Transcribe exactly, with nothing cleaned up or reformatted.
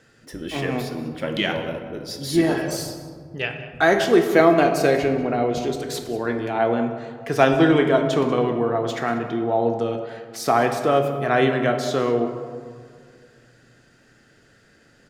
to the ships um, and trying to yeah. do all that. That's yes. Fun. Yeah. I actually found that section when I was just exploring the island, because I literally got into a mode where I was trying to do all of the side stuff, and I even got so